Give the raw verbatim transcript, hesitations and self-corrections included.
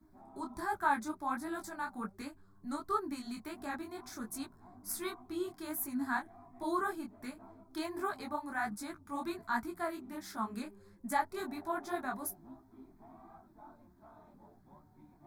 উদ্ধার কার্য পর্যালোচনা করতে নতুন দিল্লিতে ক্যাবিনেট সচিব শ্রী পি কে সিনহার পৌরোহিত্যে কেন্দ্র এবং রাজ্যের প্রবীণ আধিকারিকদের সঙ্গে জাতীয় বিপর্যয় ব্যবস্থা